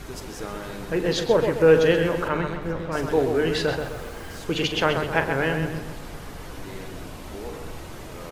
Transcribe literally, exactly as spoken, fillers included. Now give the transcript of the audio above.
I think there's quite a few birds here, they're not coming, they're not playing ball really, so we just change the pattern around.